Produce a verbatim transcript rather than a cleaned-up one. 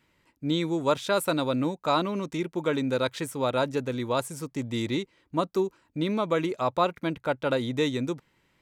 ನೀವು ವರ್ಷಾಶನವನ್ನು ಕಾನೂನು ತೀರ್ಪುಗಳಿಂದ ರಕ್ಷಿಸುವ ರಾಜ್ಯದಲ್ಲಿ ವಾಸಿಸುತ್ತಿದ್ದೀರಿ ಮತ್ತು ನಿಮ್ಮ ಬಳಿ ಅಪಾರ್ಟ್ಮೆಂಟ್ ಕಟ್ಟಡ ಇದೆ ಎಂದು